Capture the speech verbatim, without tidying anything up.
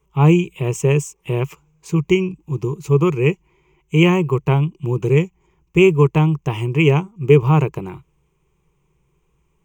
I S S F shooting ᱩᱫᱩᱜ ᱥᱚᱫᱚᱨ ᱨᱮ ᱮᱭᱟᱭ ᱜᱚᱴᱟᱝ ᱢᱩᱫᱽᱨᱮ ᱯᱮ ᱜᱚᱴᱟᱝ ᱛᱟᱦᱮᱱ ᱨᱮᱭᱟᱜ ᱵᱮᱣᱦᱟᱨ ᱟᱠᱟᱱᱟ ᱾